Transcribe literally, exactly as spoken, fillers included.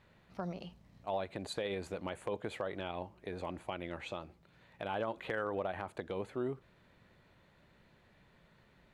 for me. All I can say is that my focus right now is on finding our son. And I don't care what I have to go through.